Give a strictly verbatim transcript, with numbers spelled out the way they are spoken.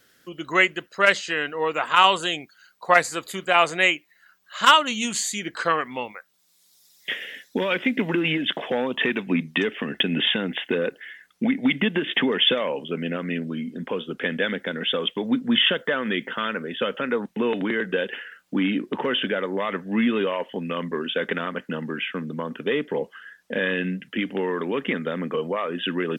through the Great Depression or the housing crisis of two thousand eight. How do you see the current moment? Well, I think it really is qualitatively different in the sense that we, we did this to ourselves. I mean, I mean, we imposed the pandemic on ourselves, but we, we shut down the economy. So I found it a little weird that we, of course, we got a lot of really awful numbers, economic numbers from the month of April, and people were looking at them and going, wow, these are really